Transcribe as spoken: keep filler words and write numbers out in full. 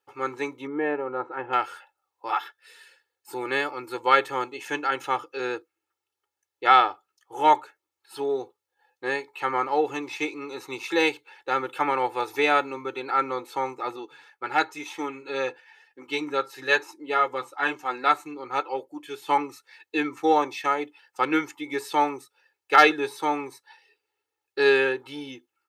Man singt die mit und das ist einfach, boah, so, ne, und so weiter. Und ich finde einfach, äh, ja, Rock, so, ne, kann man auch hinschicken, ist nicht schlecht. Damit kann man auch was werden und mit den anderen Songs. Also, man hat sich schon äh, im Gegensatz zu letztem Jahr was einfallen lassen und hat auch gute Songs im Vorentscheid, vernünftige Songs, geile Songs, äh, die